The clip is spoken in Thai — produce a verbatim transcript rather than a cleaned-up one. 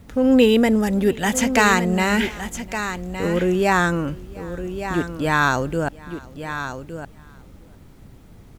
พรุ่งนี้มันวันหยุดราชการนะราชการนะรู้หรือยังรู้หรือยังหยุดยาวด้วยหยุดยาวด้วย